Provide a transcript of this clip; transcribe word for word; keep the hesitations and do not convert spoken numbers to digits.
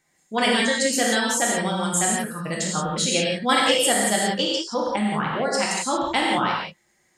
one eight hundred, two seven zero, seven one one seven for Confidential Help of Michigan, one eight seven seven, eight, HOPE N Y, or text HOPE N Y.